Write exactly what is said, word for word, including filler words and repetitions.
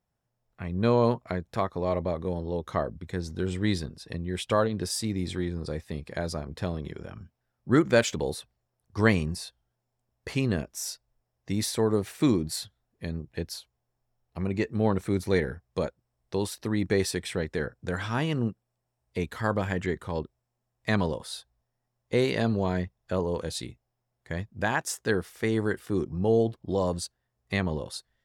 I know I talk a lot about going low carb because there's reasons, and you're starting to see these reasons, I think, as I'm telling you them. Root vegetables, grains, peanuts, these sort of foods, and it's, I'm going to get more into foods later, but those three basics right there, they're high in a carbohydrate called amylose, A M Y L O S E, okay? That's their favorite food. Mold loves amylose.